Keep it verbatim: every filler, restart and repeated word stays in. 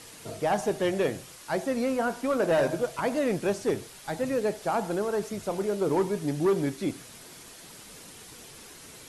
gas attendant. I said, "Ye yahan kyun lagaya?" Because I get interested. I tell you, I get charged whenever I see somebody on the road with nimbu and mirchi.